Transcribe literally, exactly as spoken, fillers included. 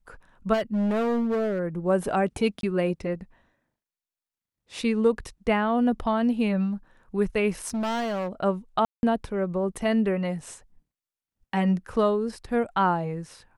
but no word was articulated. She looked down upon him with a smile of unutterable tenderness, and closed her eyes